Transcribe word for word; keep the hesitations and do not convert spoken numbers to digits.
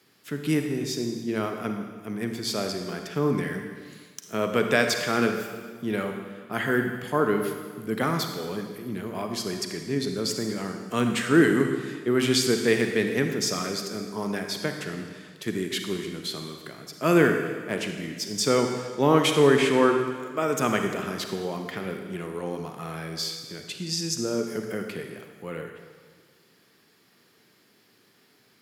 forgiveness, and, you know, I'm I'm emphasizing my tone there, uh, but that's kind of, you know, I heard part of the gospel, and, you know, obviously it's good news, and those things aren't untrue. It was just that they had been emphasized on, on that spectrum to the exclusion of some of God's other attributes. And so, long story short, by the time I get to high school, I'm kind of, you know, rolling my eyes, you know, Jesus is love, okay, yeah, whatever.